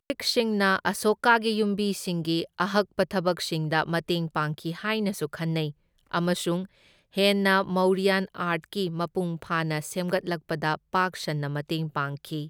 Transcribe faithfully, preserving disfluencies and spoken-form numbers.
ꯒ꯭ꯔꯤꯛꯁꯤꯡꯅ ꯑꯁꯣꯀꯥꯒꯤ ꯌꯨꯝꯕꯤꯁꯤꯡꯒꯤ ꯑꯍꯛꯄ ꯊꯕꯛꯁꯤꯡꯗ ꯃꯇꯦꯡ ꯄꯥꯡꯈꯤ ꯍꯥꯏꯅꯁꯨ ꯈꯟꯅꯩ, ꯑꯃꯁꯨꯡ ꯍꯦꯟꯅ ꯃꯧꯔꯤꯌꯥꯟ ꯑꯥꯔꯠꯀꯤ ꯃꯄꯨꯡ ꯐꯥꯅ ꯁꯦꯝꯒꯠꯂꯛꯄꯗ ꯄꯥꯛ ꯁꯟꯅ ꯃꯇꯦꯡ ꯄꯥꯡꯈꯤ꯫